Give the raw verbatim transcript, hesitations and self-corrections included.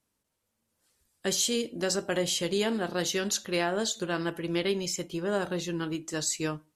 Així, desapareixerien les regions creades durant la primera iniciativa de regionalització.